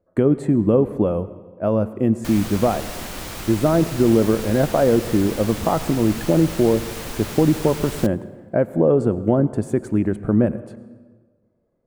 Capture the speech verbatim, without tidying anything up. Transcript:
Go to low-flow L F N C device, designed to deliver an F i O two of approximately twenty-four to forty-four percent at flows of one to six liters per minute.